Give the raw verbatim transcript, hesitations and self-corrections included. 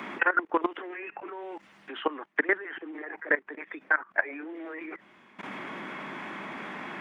Claro, con otro vehículo, que son los tres de similares características, hay uno de ellos